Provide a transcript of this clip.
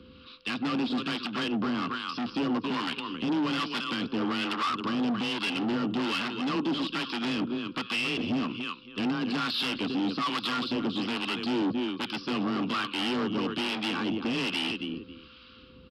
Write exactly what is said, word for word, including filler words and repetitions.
That's no disrespect to Brenton Brown, Sincere McCormick, anyone else that's back there running around, Brandon Bolden, Amir Abdullah. That's no disrespect to them, but they ain't him. They're not Josh Jacobs. And you saw what Josh Jacobs was able to do with the silver and black a year ago, being the identity